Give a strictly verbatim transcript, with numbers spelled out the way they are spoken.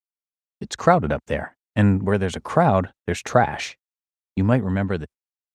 It's crowded up there, and where there's a crowd, there's trash. You might remember that